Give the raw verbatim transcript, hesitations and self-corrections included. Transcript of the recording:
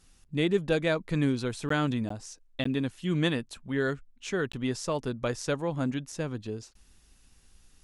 Native dugout canoes are surrounding us, and in a few minutes we are sure to be assaulted by several hundred savages.